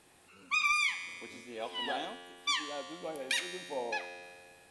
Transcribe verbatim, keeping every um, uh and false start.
What you say, Uncle Mayo? Yeah, this one is looking for